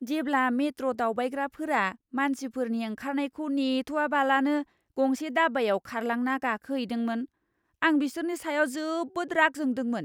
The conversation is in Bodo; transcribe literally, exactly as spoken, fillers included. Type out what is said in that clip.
जेब्ला मेट्र' दावबायग्राफोरा मानसिफोरनि ओंखारनायखौ नेथ'आबालानो गंसे दाब्बायाव खारलांना गाखोहैदोंमोन, आं बिसोरनि सायाव जोबोद राग जोंदोंमोन!